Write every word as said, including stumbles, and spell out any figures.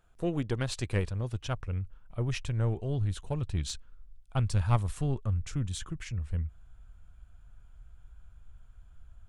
Before we domesticate another chaplain, I wish to know all his qualities, and to have a full and true description of him.